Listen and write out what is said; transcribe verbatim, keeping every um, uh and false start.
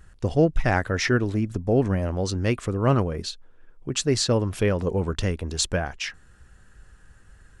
The whole pack are sure to leave the bolder animals and make for the runaways, which they seldom fail to overtake and dispatch.